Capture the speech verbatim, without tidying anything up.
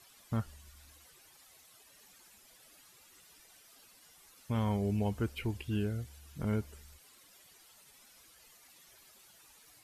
Ha, o muhabbet çok iyi ya. Evet.